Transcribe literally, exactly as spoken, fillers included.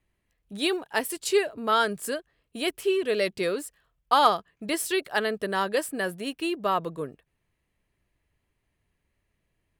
یِم اسہِ چھِ مان ژٕ ییٚتھی رِلیٹِوز آ ڈسٹرک اننت ناگس نزدیٖکٕے بابہ گُنڈ۔